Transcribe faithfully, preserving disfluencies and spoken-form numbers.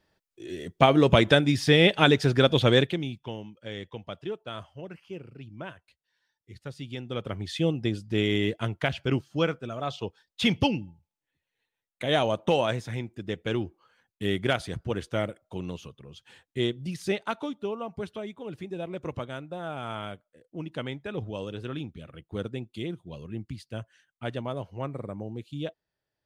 Eh, Pablo Paitán dice, Alex, es grato saber que mi com, eh, compatriota Jorge Rimac está siguiendo la transmisión desde Ancash, Perú. Fuerte el abrazo. ¡Chimpum! Callao a toda esa gente de Perú. Eh, gracias por estar con nosotros. Eh, dice, a Coito lo han puesto ahí con el fin de darle propaganda únicamente a los jugadores del Olimpia. Recuerden que el jugador olimpista ha llamado a Juan Ramón Mejía